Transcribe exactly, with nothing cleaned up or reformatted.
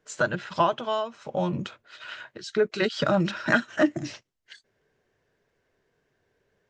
Ist da 'ne Frau drauf und ist glücklich und ja.